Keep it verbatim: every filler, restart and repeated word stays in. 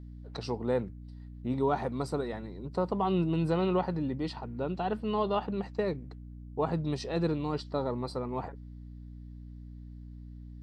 كشغلانه. يجي واحد مثلا، يعني انت طبعا من زمان الواحد اللي بيشحت ده انت عارف ان هو ده واحد محتاج، واحد مش قادر ان هو يشتغل مثلا، واحد